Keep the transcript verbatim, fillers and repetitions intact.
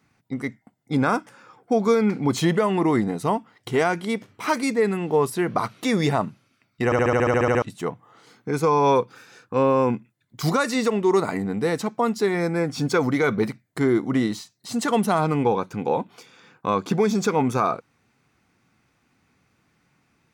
이나 혹은 뭐 질병으로 인해서 계약이 파기되는 것을 막기 위함이라고 있죠. 그래서 어, 두 가지 정도로 나뉘는데 첫 번째는 진짜 우리가 메디, 그 우리 신체 검사하는 거 같은 거, 어, 기본 신체 검사.